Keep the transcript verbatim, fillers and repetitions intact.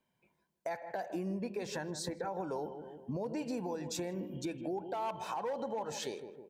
একটা ইন্ডিকেশন, সেটা হলো মোদিজি বলছেন যে গোটা ভারতবর্ষে